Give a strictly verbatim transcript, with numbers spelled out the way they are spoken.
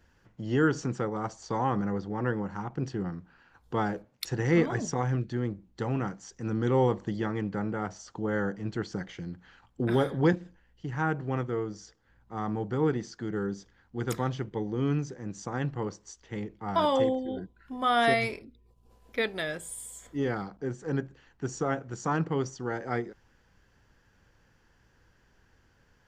years since I last saw him, and I was wondering what happened to him. But today I Oh. saw him doing donuts in the middle of the Yonge and Dundas Square intersection. What with he had one of those uh, mobility scooters with a bunch of balloons and signposts ta uh, taped to Oh it. So my goodness. yeah, it's and it the sign the signposts, right? I